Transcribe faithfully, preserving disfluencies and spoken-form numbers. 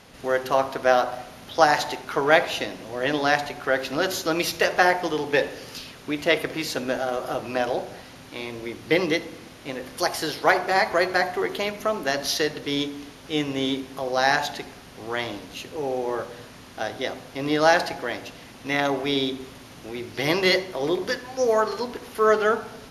where it talked about plastic correction or inelastic correction. Let's let me step back a little bit. We take a piece of, uh, of metal and we bend it, and it flexes right back, right back to where it came from. That's said to be in the elastic range, or uh, yeah, in the elastic range. Now we we bend it a little bit more, a little bit further,